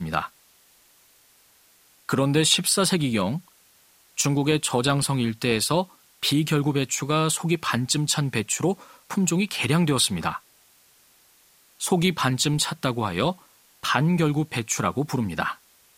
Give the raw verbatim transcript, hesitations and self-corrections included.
있습니다. 그런데 십사 세기경 중국의 저장성 일대에서 비결구 배추가 속이 반쯤 찬 배추로 품종이 개량되었습니다. 속이 반쯤 찼다고 하여 반결구 배추라고 부릅니다.